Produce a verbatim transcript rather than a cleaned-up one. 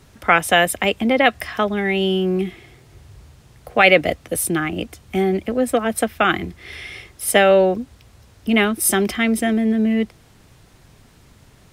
process, I ended up coloring quite a bit this night, and it was lots of fun. So, you know, sometimes I'm in the mood